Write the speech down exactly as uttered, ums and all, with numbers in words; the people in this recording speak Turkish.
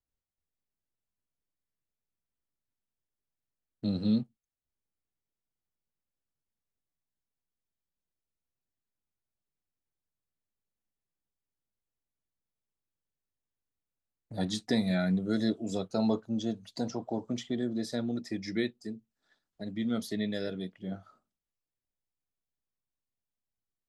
Hı hı. Ya cidden yani böyle uzaktan bakınca cidden çok korkunç geliyor. Bir de sen bunu tecrübe ettin. Hani bilmiyorum seni neler bekliyor.